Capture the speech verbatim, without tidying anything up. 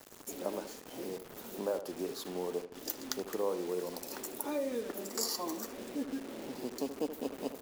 I'm not, yeah, I'm about to get some more of that. You put all your weight on them.